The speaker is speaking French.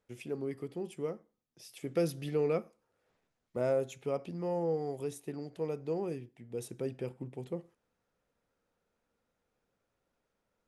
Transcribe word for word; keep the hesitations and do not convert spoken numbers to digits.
je file un mauvais coton, tu vois. Si tu fais pas ce bilan-là, bah tu peux rapidement rester longtemps là-dedans et puis bah c'est pas hyper cool pour toi.